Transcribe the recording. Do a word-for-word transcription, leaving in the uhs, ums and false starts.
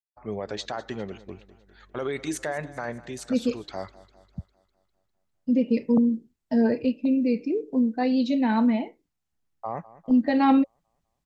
में हुआ था, स्टार्टिंग में बिल्कुल, मतलब एटीज का एंड नाइनटीज का शुरू देखिए था। देखिए उन अ, एक हिंट देती हूँ, उनका ये जो नाम है, हाँ। उनका नाम